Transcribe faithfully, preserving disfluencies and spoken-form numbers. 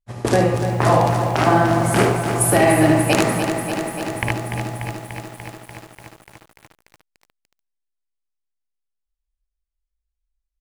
Ready, four, five, six, seven, eight.